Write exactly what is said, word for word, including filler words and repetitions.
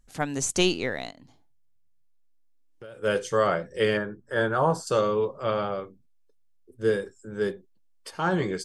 from the state you're in. That's right. And and also uh, the the timing is